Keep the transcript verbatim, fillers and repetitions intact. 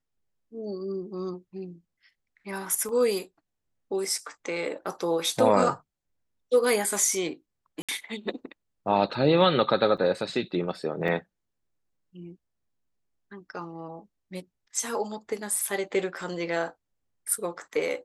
うんうんうんうん。いや、すごい美味しくて、あと人はい。が、人が優しい。ああ、台湾の方々優しいって言いますよね。うんなんかもう、めっちゃおもてなしされてる感じがすごくて、